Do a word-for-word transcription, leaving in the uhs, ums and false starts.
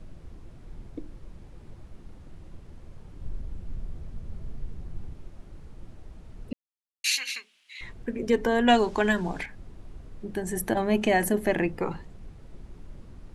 Porque yo todo lo hago con amor. Entonces todo me queda súper rico.